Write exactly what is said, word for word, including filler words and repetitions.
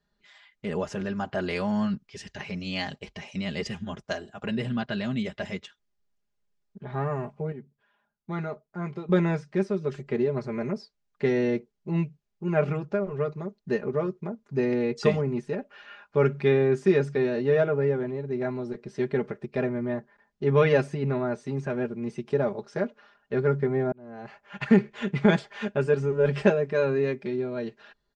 Eh, o hacer del mataleón, que ese está genial, está genial, ese es mortal. Aprendes el mataleón y ya estás hecho. Ajá, uy. Bueno, ento- bueno, es que eso es lo que quería más o menos, que un, una ruta, un roadmap de, roadmap de Sí, cómo iniciar, porque sí, es que yo ya lo veía venir, digamos, de que si yo quiero practicar M M A y voy así nomás sin saber ni siquiera boxear, yo creo que me iban a, me iban a hacer sudar cada, cada día que yo vaya.